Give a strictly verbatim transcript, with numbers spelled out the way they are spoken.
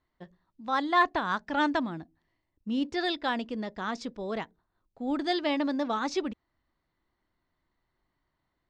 വല്ലാത്ത ആക്രാന്തമാണ്. മീറ്ററിൽ കാണിക്കുന്ന കാശ് പോരാ, കൂടുതൽ വേണമെന്ന് വാശി പിടി